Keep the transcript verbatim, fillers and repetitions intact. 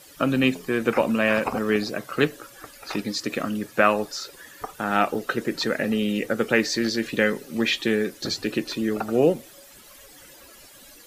underneath the, the bottom layer there is a clip, so you can stick it on your belt uh, or clip it to any other places if you don't wish to, to stick it to your wall.